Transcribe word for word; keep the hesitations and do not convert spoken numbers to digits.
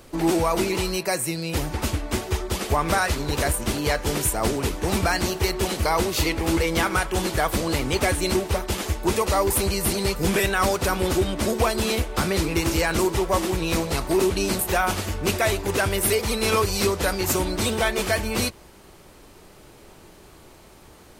Mguu wawili nikazimia, kwa mbali nikasikia tumsaule, tumbanike tumkaushe, tule nyama tumtafune. Nikazinduka kutoka usingizini, kumbe naota Mungu mkubwa nye ameniletea ndoto kwa kunionya kurudi Insta. Nikaikuta message niloiota miso mjinga, nikadelete.